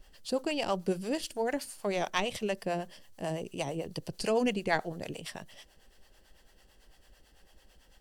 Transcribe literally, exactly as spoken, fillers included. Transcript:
Zo kun je al bewust worden voor jouw eigenlijke, uh, ja, de patronen die daaronder liggen.